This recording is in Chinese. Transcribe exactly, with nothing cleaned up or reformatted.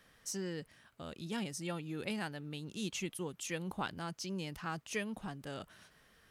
是呃一样也是用 U A N A 的名义去做捐款。那今年他捐款的